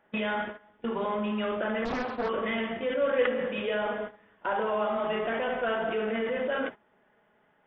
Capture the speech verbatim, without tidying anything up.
tuvo un niño tan hermoso, en el cielo relucía, alabamos de esta casa, Dios es de San